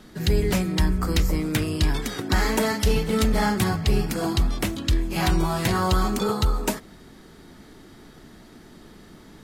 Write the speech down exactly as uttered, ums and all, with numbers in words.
vile nakuzimia, mara kidunda mapigo ya moyo wangu.